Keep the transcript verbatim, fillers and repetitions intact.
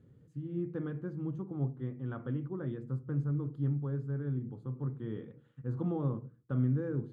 Sí, te metes mucho como que en la película y estás pensando quién puede ser el impostor porque es como también de deducción